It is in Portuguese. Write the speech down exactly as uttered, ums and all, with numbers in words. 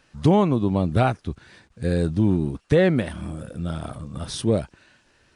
dono do mandato eh, do Temer na, na sua